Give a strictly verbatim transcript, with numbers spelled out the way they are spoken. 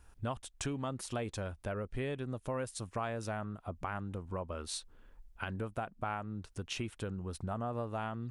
Not two months later, there appeared in the forests of Ryazan a band of robbers, and of that band the chieftain was none other than